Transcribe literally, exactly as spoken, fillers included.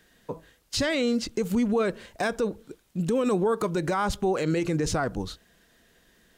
change if we would, after doing the work of the gospel and making disciples?